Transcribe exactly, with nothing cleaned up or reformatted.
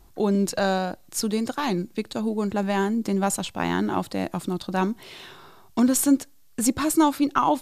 Und äh, zu den dreien, Victor Hugo und Laverne, den Wasserspeiern auf, der, auf Notre Dame. Und es sind, sie passen auf ihn auf,